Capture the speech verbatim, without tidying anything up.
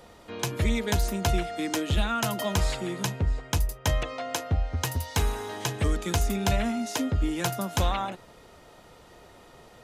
Viver sem ti, baby, eu já não consigo. O teu silêncio me apavora.